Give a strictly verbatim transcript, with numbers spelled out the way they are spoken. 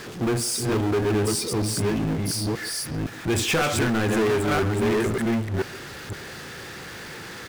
bliss and religious obedience. This chapter in Isaiah is a